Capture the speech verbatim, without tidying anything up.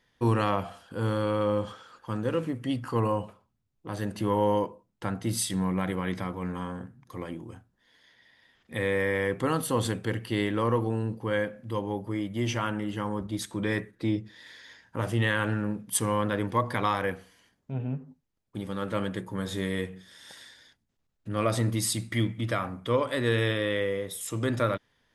Ora, eh, quando ero più piccolo la sentivo tantissimo la rivalità con la, con la Juve. Eh, poi non so se perché loro comunque dopo quei dieci anni, diciamo, di scudetti, alla fine han- sono andati un po' a calare. Mhm. Quindi fondamentalmente è come se non la sentissi più di tanto ed è subentrata.